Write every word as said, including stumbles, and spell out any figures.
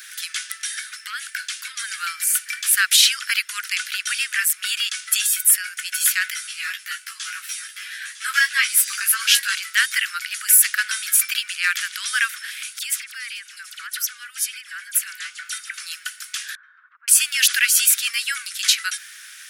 Банк Commonwealth сообщил о рекордной прибыли в размере десять целых две десятых миллиарда долларов. Новый анализ показал, что арендаторы могли бы сэкономить три миллиарда долларов, если бы арендную плату заморозили на национальном уровне. Опасения, что российские наемники ЧВК